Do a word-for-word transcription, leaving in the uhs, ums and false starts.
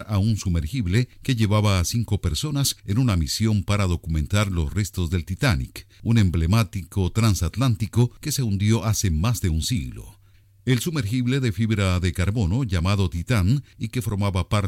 a un sumergible que llevaba a cinco personas en una misión para documentar los restos del Titanic, un emblemático transatlántico que se hundió hace más de un siglo. El sumergible de fibra de carbono llamado Titán y que formaba parte